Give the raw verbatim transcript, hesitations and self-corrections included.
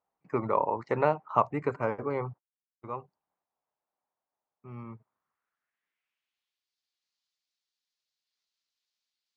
Cường độ cho nó hợp với cơ thể của em, được hông? Ừm.